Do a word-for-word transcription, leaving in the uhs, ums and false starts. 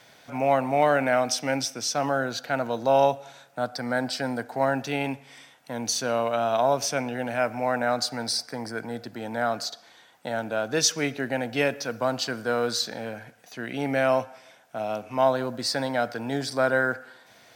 More and more announcements. The summer is kind of a lull, not to mention the quarantine. And so uh, all of a sudden you're going to have more announcements, things that need to be announced. And uh, this week you're going to get a bunch of those uh, through email. Uh, Molly will be sending out the newsletter.